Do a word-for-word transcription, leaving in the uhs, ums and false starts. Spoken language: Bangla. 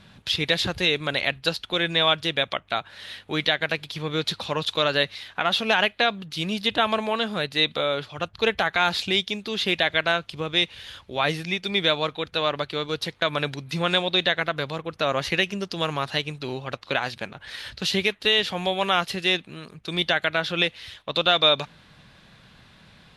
সেটার সাথে মানে অ্যাডজাস্ট করে নেওয়ার যে ব্যাপারটা, ওই টাকাটাকে কিভাবে হচ্ছে খরচ করা যায়। আর আসলে আরেকটা জিনিস যেটা আমার মনে হয় যে আহ, হঠাৎ করে টাকা আসলেই কিন্তু সেই টাকাটা কিভাবে ওয়াইজলি তুমি ব্যবহার করতে পারবা, কিভাবে হচ্ছে একটা মানে বুদ্ধিমানের মতো ওই টাকাটা ব্যবহার করতে পারবা, সেটা কিন্তু তোমার মাথায় কিন্তু হঠাৎ করে আসবে না। তো সেক্ষেত্রে সম্ভাবনা আছে যে উম, তুমি টাকাটা আসলে অতটা